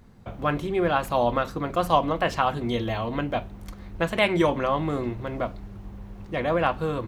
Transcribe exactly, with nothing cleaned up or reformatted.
วันที่มีเวลาซ้อมอะคือมันก็ซ้อมตั้งแต่เช้าถึงเย็นแล้วมันแบบนักแสดงยมแล้วมึงมันแบบอยากได้เวลาเพิ่ม